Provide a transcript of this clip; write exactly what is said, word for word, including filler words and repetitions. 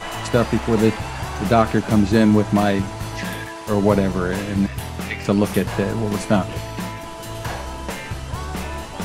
stuff before the, the doctor comes in with my, or whatever, and takes a look at uh, what was found.